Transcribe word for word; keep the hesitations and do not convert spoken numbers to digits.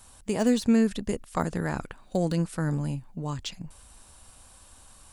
The others moved a bit farther out, holding firmly, watching.